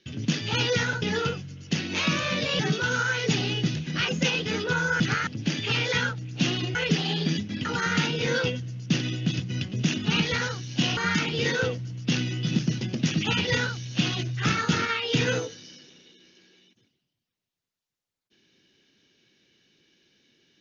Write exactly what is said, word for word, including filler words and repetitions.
Hello, you. Early in the morning. I say good morning. Hello, in morning. How are you? Hello, how are you? Hello, and how are you?